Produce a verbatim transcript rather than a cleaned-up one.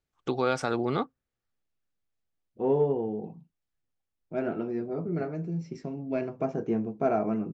¿Tú juegas alguno? Oh, bueno, los videojuegos primeramente sí son buenos pasatiempos para, bueno,